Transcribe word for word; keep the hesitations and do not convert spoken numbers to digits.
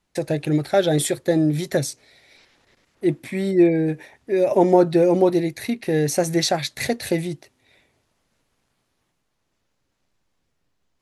certain kilométrage à une certaine vitesse. Et puis, euh, euh, en mode, en mode électrique, euh, ça se décharge très très vite.